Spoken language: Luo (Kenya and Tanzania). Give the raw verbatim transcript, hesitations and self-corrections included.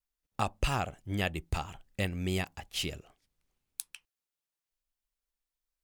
Apar nyadi par en mia achiel.